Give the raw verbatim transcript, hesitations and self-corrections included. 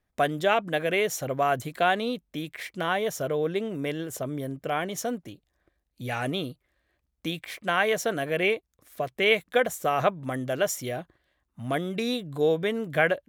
पञ्जाब् नगरे सर्वाधिकानि तीक्ष्णायसरोलिङ्ग् मिल् संयन्त्राणि सन्ति, यानि तीक्ष्णायसनगरे फतेह्गढ् साहब् मण्डलस्य मण्डीगोबिन्द्गढ्